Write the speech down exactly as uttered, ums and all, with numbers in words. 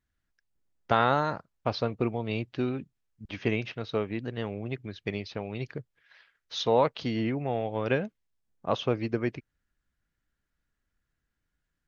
tá passando por um momento diferente na sua vida, né? Único, uma experiência única. Só que uma hora a sua vida vai ter